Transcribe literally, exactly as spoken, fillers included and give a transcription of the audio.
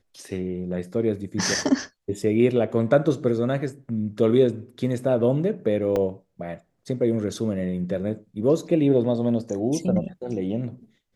Sí, la historia es difícil de seguirla. Con tantos personajes, mm, te olvidas quién está dónde, pero bueno, siempre hay un resumen en internet. ¿Y vos qué libros más o menos te gustan o qué Sí. estás leyendo?